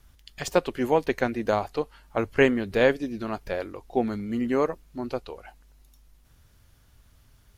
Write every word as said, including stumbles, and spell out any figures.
È stato più volte candidato al Premio David di Donatello come miglior montatore.